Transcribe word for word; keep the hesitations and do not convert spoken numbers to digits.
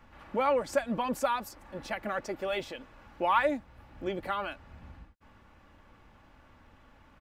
Well, we're setting bump stops and checking articulation. Why? Leave a comment.